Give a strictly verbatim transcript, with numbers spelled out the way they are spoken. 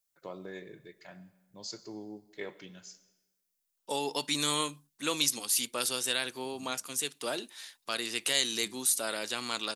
actual de, de Kanye. No sé tú qué opinas. O, opino lo mismo, si pasó a ser algo más conceptual, parece que a él le gustará llamar la